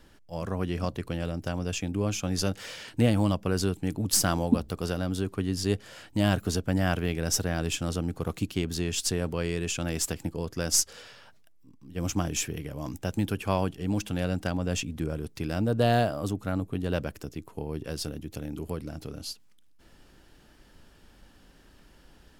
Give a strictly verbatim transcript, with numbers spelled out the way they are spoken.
arra, hogy egy hatékony ellentámadás indulhasson, hiszen néhány hónappal ezelőtt még úgy számolgattak az elemzők, hogy ez nyár közepe, nyár vége lesz reálisan az, amikor a kiképzés célba ér, és a nehéz technika ott lesz. Ugye most május vége van. Tehát minthogyha hogy egy mostani ellentámadás idő előtti lenne, de az ukránok ugye lebegtetik, hogy ezzel együtt elindul. Hogy látod ezt?